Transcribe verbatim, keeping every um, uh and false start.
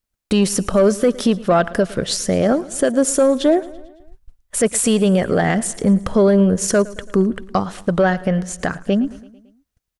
"Do you suppose they keep vodka for sale?" said the soldier, succeeding at last in pulling the soaked boot off the blackened stocking.